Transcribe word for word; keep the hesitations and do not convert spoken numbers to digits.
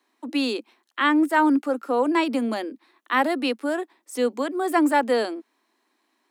बबी, आं जाउनफोरखौ नायदोंमोन आरो बेफोर जोबोद मोजां जादों।